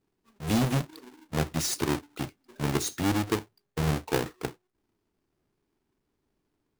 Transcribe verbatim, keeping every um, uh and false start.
vivi ma distrutti nello spirito e nel corpo.